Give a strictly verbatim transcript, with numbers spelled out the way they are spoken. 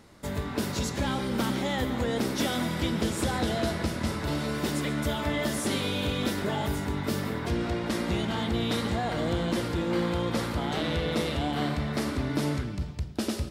She's crowding my head with junk and desire. It's Victoria's Secret, and I need her to fuel the fire.